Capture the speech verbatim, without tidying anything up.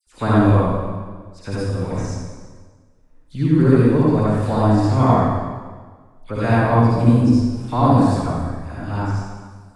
Flambeau, says the voice. You really look like a flying star, but that always means falling star at last.